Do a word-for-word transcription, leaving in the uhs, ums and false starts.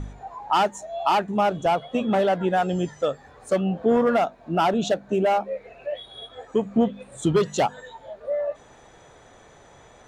आज आठ मार्च जागतिक महिला दिनानिमित्त संपूर्ण नारी शक्तीला खूप खूप शुभेच्छा।